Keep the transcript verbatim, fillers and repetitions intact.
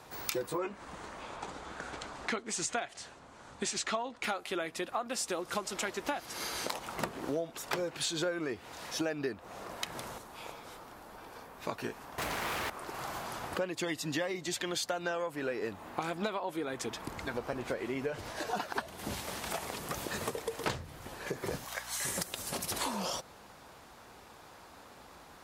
Gentlemen. Cook, this is theft. This is cold, calculated, understilled, concentrated theft. Warmth purposes only. It's lending. Fuck it. Penetrating, Jay, you're just going to stand there ovulating? I have never ovulated. Never penetrated either.